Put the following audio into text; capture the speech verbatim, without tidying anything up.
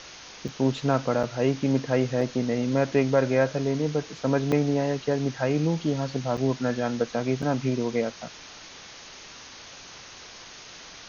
फिर पूछना पड़ा भाई कि मिठाई है कि नहीं। मैं तो एक बार गया था लेने, बट समझ में ही नहीं आया कि यार मिठाई लूं कि यहाँ से भागूं अपना जान बचा के, इतना भीड़ हो गया था।